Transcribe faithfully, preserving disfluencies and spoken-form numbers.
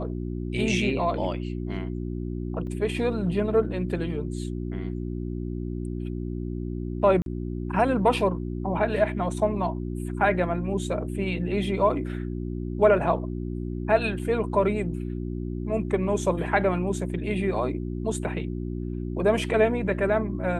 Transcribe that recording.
اي جي اي Artificial General Intelligence. طيب هل البشر او هل احنا وصلنا في حاجه ملموسه في الاي جي اي ولا الهوا؟ هل في القريب ممكن نوصل لحاجه ملموسه في الاي جي اي؟ مستحيل. وده مش كلامي، ده كلام